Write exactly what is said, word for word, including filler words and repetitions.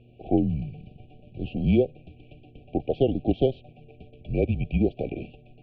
con de su día, por pasarle cosas, me ha dimitido hasta el rey.